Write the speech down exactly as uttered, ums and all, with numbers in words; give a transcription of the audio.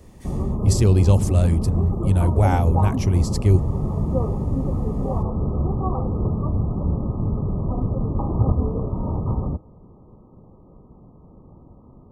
you see all these offloads and, you know, wow, naturally skilled.